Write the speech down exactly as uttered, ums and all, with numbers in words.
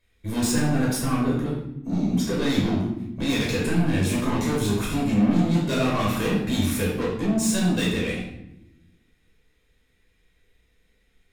Você a Alexandre Hum, c'est bien beau. Mais avec le temps, euh, ce compte-là vous a coûté des milliers de dollars en frais, puis il ne fait pas une scène d'intérêt.